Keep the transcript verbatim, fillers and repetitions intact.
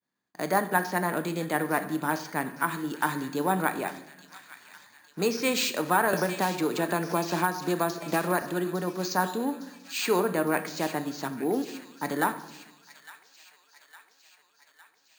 dan pelaksanaan ordinan darurat dibahaskan ahli-ahli Dewan Rakyat. Mesej viral bertajuk Jawatankuasa Khas Bebas Darurat dua ribu dua puluh satu, syur darurat kesihatan disambung adalah